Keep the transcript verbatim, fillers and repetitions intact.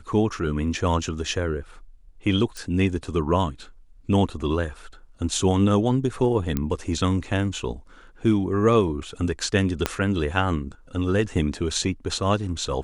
courtroom in charge of the sheriff. He looked neither to the right nor to the left, and saw no one before him but his own counsel, who arose and extended a friendly hand, and led him to a seat beside himself